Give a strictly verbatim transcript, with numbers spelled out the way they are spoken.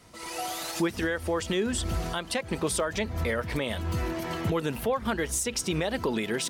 With your Air Force News, I'm Technical Sergeant Eric Mann. More than four hundred sixty medical leaders